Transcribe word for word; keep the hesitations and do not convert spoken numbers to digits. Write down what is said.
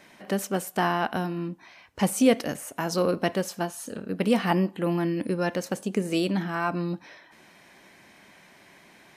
das, was da ähm, passiert ist. Also über das, was, über die Handlungen, über das, was die gesehen haben.